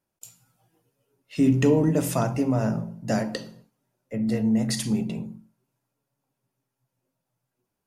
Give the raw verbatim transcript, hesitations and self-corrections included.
He told Fatima that at their next meeting.